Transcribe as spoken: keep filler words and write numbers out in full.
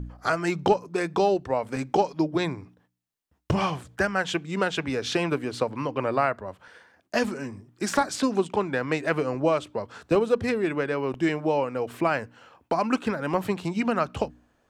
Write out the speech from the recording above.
And they got their goal, bruv. They got the win. Bruv, that man should, you man should be ashamed of yourself. I'm not going to lie, bruv. Everton, it's like Silva's gone there and made Everton worse, bruv. There was a period where they were doing well and they were flying. But I'm looking at them, I'm thinking, you men are top